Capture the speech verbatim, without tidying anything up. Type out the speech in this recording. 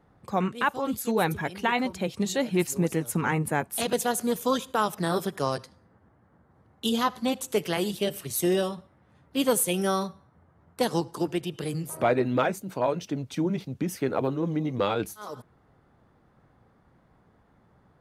kommen ab und zu ein paar kleine technische Hilfsmittel zum Einsatz. Etwas, was mir furchtbar auf die Nerven geht. Ich hab nicht den gleichen Friseur wie der Sänger der Rockgruppe Die Prinzen. Bei den meisten Frauen stimmt Tuning ein bisschen, aber nur minimal.